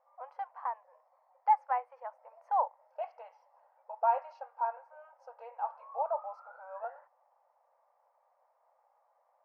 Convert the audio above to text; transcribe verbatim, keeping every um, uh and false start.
und Schimpansen. Das weiß ich aus dem Zoo. Richtig. Wobei die Schimpansen, zu denen auch die Bonobos gehören,